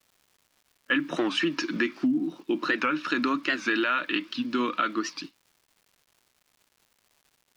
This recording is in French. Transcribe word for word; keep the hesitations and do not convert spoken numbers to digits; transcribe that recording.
Elle prend ensuite des cours auprès d'Alfredo Casella et Guido Agosti.